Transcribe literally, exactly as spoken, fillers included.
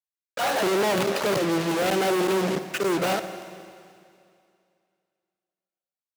turimo abitwa abagizi ba nabi no gucura